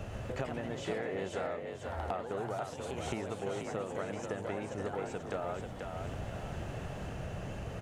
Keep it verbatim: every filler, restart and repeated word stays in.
Coming in this year is uh, uh, Billy West. He's the voice of Ren and Stimpy. He's the voice of Doug.